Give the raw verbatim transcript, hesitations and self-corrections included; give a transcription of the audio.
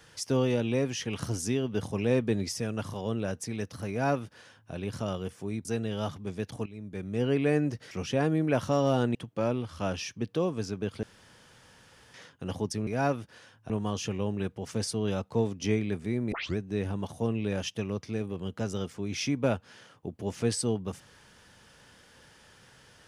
היסטוריה לב של חזיר בחולה בניסיון אחרון להציל את חייו. ההליך הרפואי זה נערך בבית חולים במרילנד. שלושה ימים לאחר המטופל חש בטוב, וזה בהחלט... אנחנו רוצים ליאב, לומר שלום לפרופסור יעקב ג'יי לוי, מעובד המכון להשתלות לב במרכז הרפואי שיבא, הוא פרופסור בפ...